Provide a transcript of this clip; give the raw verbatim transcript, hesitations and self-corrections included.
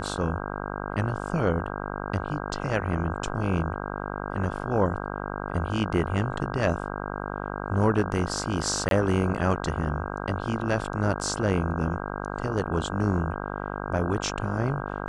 also, and a third, and he tare him in twain, and a fourth, and he did him to death. Nor did they cease sallying out to him, and he left not slaying them, till it was noon, by which time